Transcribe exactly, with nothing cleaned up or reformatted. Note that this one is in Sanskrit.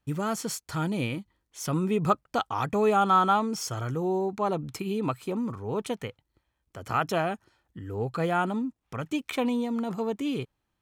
निवासस्थाने संविभक्तआटोयानानां सरलोपलब्धिः मह्यं रोचते, तथा च लोकयानं प्रतीक्षणीयं न भवति।